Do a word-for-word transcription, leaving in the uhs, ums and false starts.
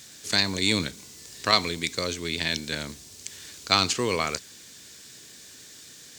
family unit, probably because we had um, gone through a lot of